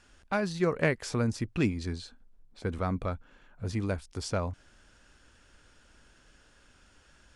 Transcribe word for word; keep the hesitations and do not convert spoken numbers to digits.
"As your Excellency pleases," said Vampa, as he left the cell.